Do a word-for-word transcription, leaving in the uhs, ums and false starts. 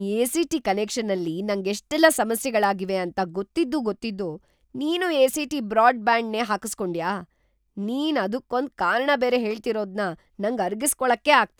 ACT. ಕನೆಕ್ಷನ್ನಲ್ಲಿ ನಂಗೆಷ್ಟೆಲ್ಲ ಸಮಸ್ಯೆಗಳಾಗಿವೆ ಅಂತ ಗೊತ್ತಿದ್ದೂ ಗೊತ್ತಿದ್ದೂ ನೀನು ACT. ಬ್ರಾಡ್‌ಬ್ಯಾಂಡ್‌ನೇ ಹಾಕುಸ್ಕೊಂಡ್ಯಾ? ನೀನ್ ಅದುಕ್ಕೊಂದ್ ಕಾರಣ ಬೇರೆ ಹೇಳ್ತಿರೋದ್ನ ನಂಗ್ ಅರಗಿಸ್ಕೊಳಕ್ಕೇ ಆಗ್ತಿಲ್ಲ.